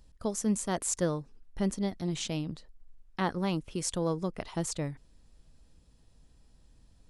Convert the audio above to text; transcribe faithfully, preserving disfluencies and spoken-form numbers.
Coulson sat still, penitent and ashamed. At length he stole a look at Hester.